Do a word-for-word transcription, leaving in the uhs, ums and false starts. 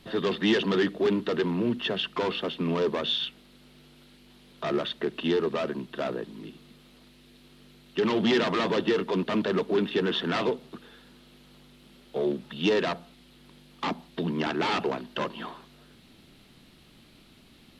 Hace dos días me doy cuenta de muchas cosas nuevas a las que quiero dar entrada en mí. Yo no hubiera hablado ayer con tanta elocuencia en el Senado o hubiera apuñalado a Antonio.